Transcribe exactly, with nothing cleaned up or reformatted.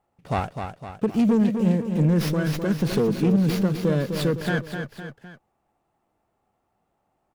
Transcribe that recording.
plot. But even in, in this last episode, even the stuff that Sir Pep